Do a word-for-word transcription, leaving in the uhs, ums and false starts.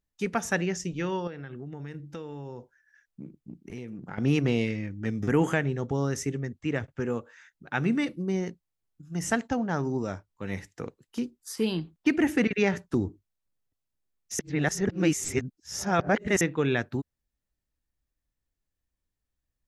¿qué pasaría si yo en algún momento, eh, a mí me, me embrujan y no puedo decir mentiras, pero a mí me, me, me salta una duda con esto? ¿Qué, Sí. qué preferirías tú? Si la me dice, con la tuya,